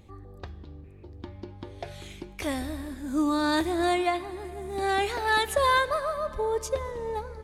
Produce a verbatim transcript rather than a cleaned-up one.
可我的人儿怎么不见了？